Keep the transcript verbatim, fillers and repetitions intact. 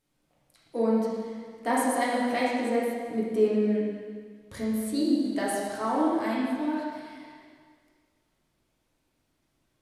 Und das ist einfach gleichgesetzt mit dem Prinzip, dass Frauen einfach